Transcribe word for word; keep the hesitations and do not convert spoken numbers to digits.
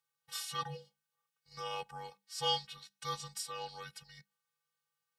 Fiddle? Nah, bro. Something just doesn't sound right to me.